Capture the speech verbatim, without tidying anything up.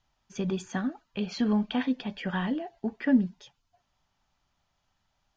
Ses dessins est souvent caricatural ou comique.